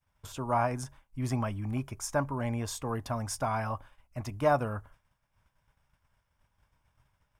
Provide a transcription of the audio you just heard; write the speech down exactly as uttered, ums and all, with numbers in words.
rides using my unique extemporaneous storytelling style, and together